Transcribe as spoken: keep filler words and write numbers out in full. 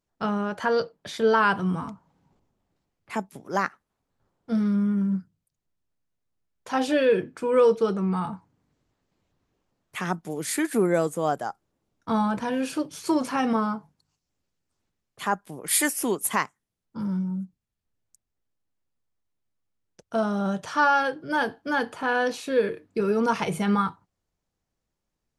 呃，它是辣的吗？它不辣，嗯，它是猪肉做的吗？它不是猪肉做的，嗯，它是素素菜吗？它不是素菜，嗯，呃，它那那它是有用的海鲜吗？